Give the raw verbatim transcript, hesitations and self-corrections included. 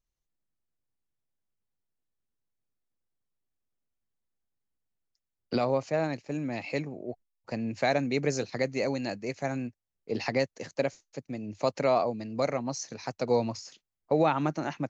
لا، هو فعلا الفيلم حلو، وكان فعلا بيبرز الحاجات دي قوي، ان قد ايه فعلا الحاجات اختلفت من فترة او من بره مصر لحتى جوه مصر. هو عامة احمد